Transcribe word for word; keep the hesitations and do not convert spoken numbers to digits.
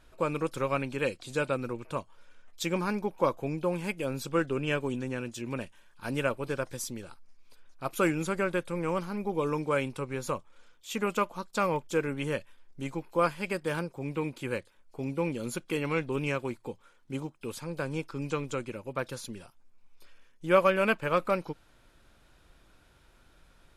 관으로 들어가는 길에 기자단으로부터 지금 한국과 공동 핵 연습을 논의하고 있느냐는 질문에 아니라고 대답했습니다. 앞서 윤석열 대통령은 한국 언론과의 인터뷰에서 실효적 확장 억제를 위해 미국과 핵에 대한 공동기획, 공동연습 개념을 논의하고 있고 미국도 상당히 긍정적이라고 밝혔습니다. 이와 관련해 백악관 국